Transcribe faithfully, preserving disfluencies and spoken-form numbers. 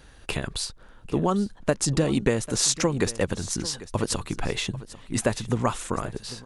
camps. The one that today bears the strongest evidences of its occupation is that of the Rough Riders.